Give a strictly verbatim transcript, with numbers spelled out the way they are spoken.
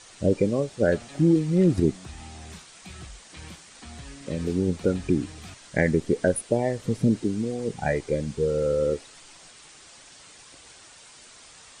I can also add cool music and remove them too. And if you aspire for something more, I can just